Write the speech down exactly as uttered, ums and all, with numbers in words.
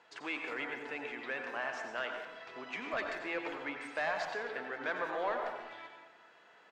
this week or even things you read last night. Would you like to be able to read faster and remember more?